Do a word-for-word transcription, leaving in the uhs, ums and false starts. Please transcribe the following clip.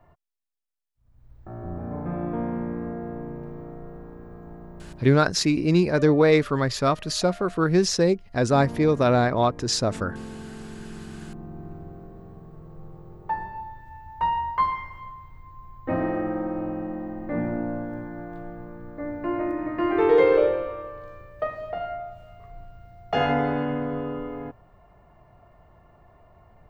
I do not see any other way for myself to suffer for his sake, as I feel that I ought to suffer.